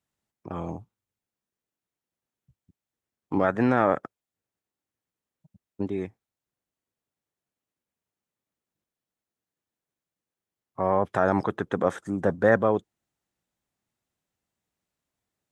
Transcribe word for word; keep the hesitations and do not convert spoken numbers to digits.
اه. وبعدين دي. اه، بتاع لما كنت بتبقى في الدبابة و...